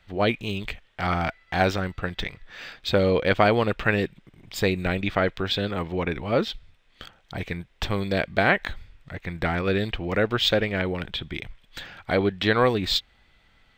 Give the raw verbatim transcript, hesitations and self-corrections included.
white ink uh, as I'm printing. So if I want to print it, say ninety-five percent of what it was, I can tone that back. I can dial it into whatever setting I want it to be. I would generally